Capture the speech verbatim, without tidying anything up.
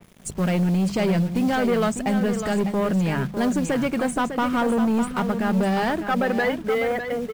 Diaspora Indonesia yang tinggal di Los Angeles, California. Langsung saja kita sapa. Halo Nis, apa kabar? Kabar baik deh.